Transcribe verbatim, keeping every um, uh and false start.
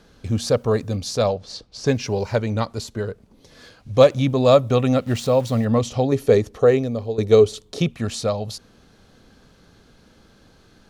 who separate themselves, sensual, having not the Spirit. But ye beloved, building up yourselves on your most holy faith, praying in the Holy Ghost, keep yourselves